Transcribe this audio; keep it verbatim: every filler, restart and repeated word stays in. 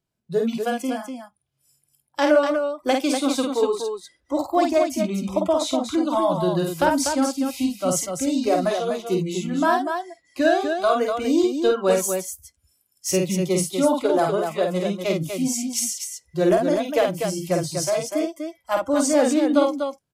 deux mille vingt et un. Alors, Alors la, la question, question se pose, pose. Pourquoi y a-t-il une proportion plus grande de femmes scientifiques dans ces pays à majorité musulmane que dans les pays de l'Ouest? C'est une question que la revue américaine Physics de l'American Physical Society a posée à l'une d'entre